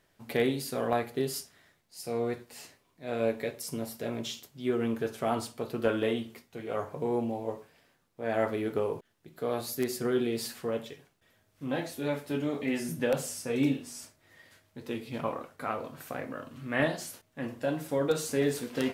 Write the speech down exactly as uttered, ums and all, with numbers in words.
case or like this, so it uh, gets not damaged during the transport to the lake, to your home or wherever you go, because this really is fragile. Next we have to do is the sails. We take our carbon fiber mast, and then for the sails we take